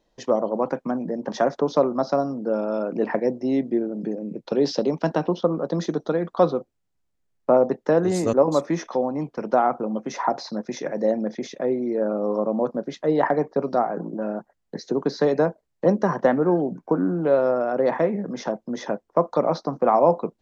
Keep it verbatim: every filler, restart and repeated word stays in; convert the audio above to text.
بقى رغباتك، من انت مش عارف توصل مثلا للحاجات دي ب- ب- بالطريق السليم، فانت هتوصل هتمشي بالطريق القذر. فبالتالي لو ما بالظبط. فيش قوانين تردعك، لو ما فيش حبس، ما فيش اعدام، ما فيش اي آه، غرامات، ما فيش اي حاجه تردع ال- السلوك السيء ده، انت هتعمله بكل آه، اريحيه، مش هت مش هتفكر اصلا في العواقب.